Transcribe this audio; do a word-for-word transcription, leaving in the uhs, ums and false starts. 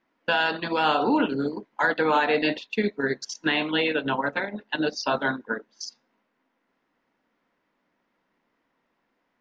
The Nuaulu are divided into two groups, namely the northern and the southern groups.